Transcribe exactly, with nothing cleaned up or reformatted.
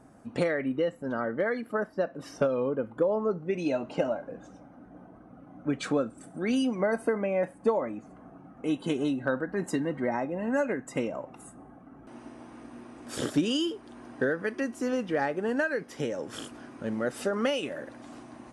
parody this in our very first episode of Golem Video Killers, which was Free Mercer Mayer Stories, aka Herbert the Timid Dragon and Other Tales. See? Herbert the Timid Dragon and Other Tales by Mercer Mayer.